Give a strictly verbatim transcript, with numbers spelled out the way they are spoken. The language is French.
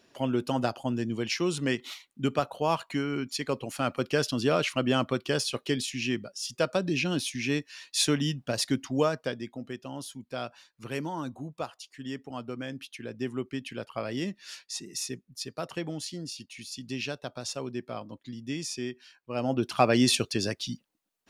prendre le temps d'apprendre des nouvelles choses, mais de pas croire que, tu sais, quand on fait un podcast, on se dit: «Ah, je ferais bien un podcast sur quel sujet?» Bah, si tu as pas déjà un sujet solide parce que toi, tu as des compétences ou tu as vraiment un goût particulier pour un domaine, puis tu l'as développé, tu l'as travaillé, c'est c'est c'est pas très bon signe si tu si déjà tu as pas ça au départ. Donc l'idée, c'est vraiment de travailler sur tes acquis.